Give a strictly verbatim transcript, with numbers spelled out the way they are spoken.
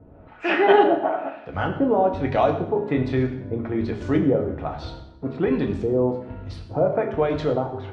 The Mountain Lodge the guys were booked into includes a free yoga class, which Lyndon feels is the perfect way to relax